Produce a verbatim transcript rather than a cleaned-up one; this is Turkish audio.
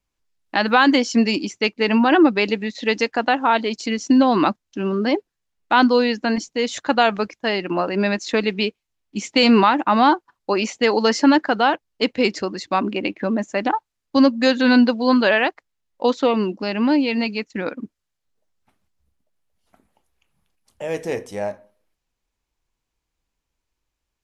Yani ben de şimdi isteklerim var ama belli bir sürece kadar hala içerisinde olmak durumundayım. Ben de o yüzden işte şu kadar vakit ayırmalıyım. Evet, şöyle bir isteğim var ama o isteğe ulaşana kadar epey çalışmam gerekiyor mesela. Bunu göz önünde bulundurarak o sorumluluklarımı yerine getiriyorum. Evet, evet ya.